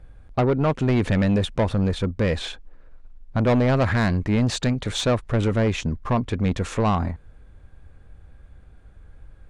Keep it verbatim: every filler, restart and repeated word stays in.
I would not leave him in this bottomless abyss, and on the other hand the instinct of self-preservation prompted me to fly.